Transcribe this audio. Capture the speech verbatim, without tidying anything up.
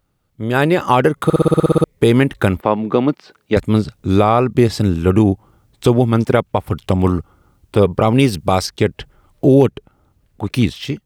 میانہِ آرڈرُٕ خٲطرٕ payment confirm گٔمٕژ یتھ مَنٛز لال بیسن لٔڈّوٗ، ژٔووُہ منٛترٛا پَفڈ توٚمُل تہٕ برٛاونیٖز باسکٮ۪ٹ اوٹ کُکیٖز چِھ ۔